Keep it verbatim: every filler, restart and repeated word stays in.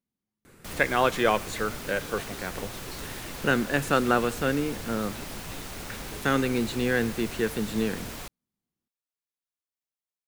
Technology Officer at Personal Capital. And I'm Ehsan Lavasani, uh, Founding Engineer and V P of Engineering.